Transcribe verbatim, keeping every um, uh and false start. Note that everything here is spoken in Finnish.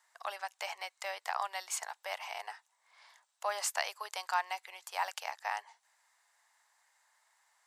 olivat tehneet töitä onnellisena perheenä. Pojasta ei kuitenkaan näkynyt jälkeäkään.